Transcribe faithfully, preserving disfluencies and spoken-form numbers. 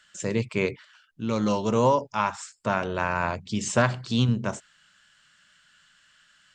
series que lo logró hasta la quizás quinta